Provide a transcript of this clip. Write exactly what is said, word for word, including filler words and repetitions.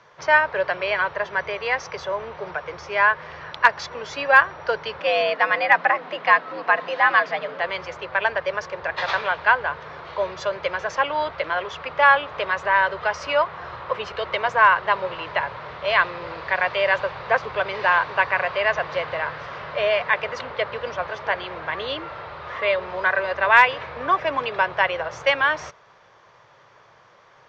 però també hi ha altres matèries que són competència exclusiva, tot i que de manera pràctica compartida amb els ajuntaments. I estic parlant de temes que hem tractat amb l'alcalde, com són temes de salut, tema de l'hospital, temes d'educació o fins i tot temes de, de mobilitat, eh, amb carreteres, desdoblament de, de carreteres, etcètera. Eh, aquest és l'objectiu que nosaltres tenim, venir, fer una reunió de treball, no fem un inventari dels temes,